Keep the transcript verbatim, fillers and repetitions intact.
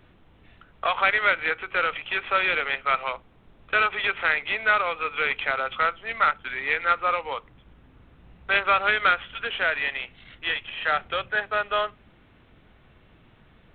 آخرین وضعیت ترافیکی سایر محورها: ترافیک سنگین در آزادراه کرج قزوین محدوده نظرآباد. محورهای مسدود شهریانی: یک شهرداد دهبندان،